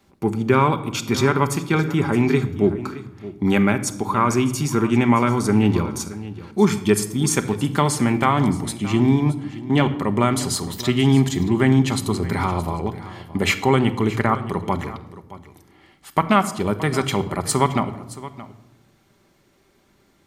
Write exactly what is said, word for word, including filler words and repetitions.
Povídal i dvacetičtyřletý Heinrich Buck, Němec pocházející z rodiny malého zemědělce. Už v dětství se potýkal s mentálním postižením, měl problém se soustředěním, při mluvení často zadrhával, ve škole několikrát propadl. V patnácti letech začal pracovat na